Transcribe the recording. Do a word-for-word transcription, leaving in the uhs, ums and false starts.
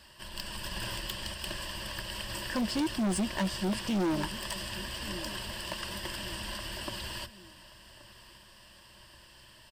Complete Musikarchiv punkt de